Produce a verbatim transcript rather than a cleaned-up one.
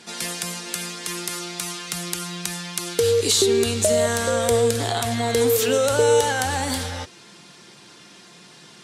You shoot me down, I'm on the floor.